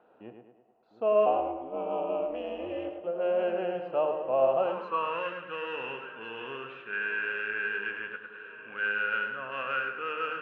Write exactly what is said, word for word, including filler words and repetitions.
Some gloomy place I'll find some doubtful shade, where neither